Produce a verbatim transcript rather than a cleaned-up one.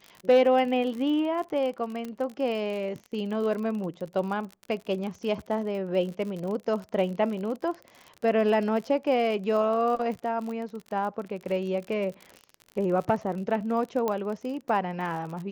Pero en el día te comento que sí no duerme mucho, toma pequeñas siestas de veinte minutos, treinta minutos, pero en la noche que yo estaba muy asustada porque creía que, que iba a pasar un trasnocho o algo así, para nada, más